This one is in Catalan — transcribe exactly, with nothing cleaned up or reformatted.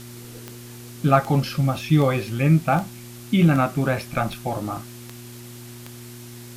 La consumació és lenta i la natura es transforma.